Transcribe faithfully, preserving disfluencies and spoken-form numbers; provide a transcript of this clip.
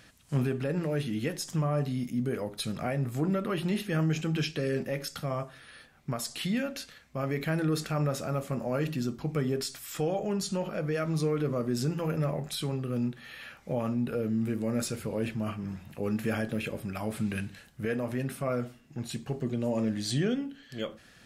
Und wir blenden euch jetzt mal die eBay-Auktion ein. Wundert euch nicht, wir haben bestimmte Stellen extra maskiert, weil wir keine Lust haben, dass einer von euch diese Puppe jetzt vor uns noch erwerben sollte, weil wir sind noch in der Auktion drin und ähm, wir wollen das ja für euch machen und wir halten euch auf dem Laufenden. Wir werden auf jeden Fall uns die Puppe genau analysieren. Ja.